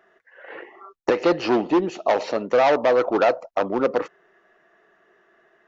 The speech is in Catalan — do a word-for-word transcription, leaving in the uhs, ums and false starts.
D'aquests últims, el central va decorat amb una perforació.